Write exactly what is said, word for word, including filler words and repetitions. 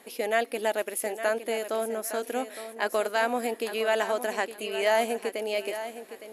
regional, que es la representante de todos nosotros, acordamos en que yo iba a las otras actividades en que tenía que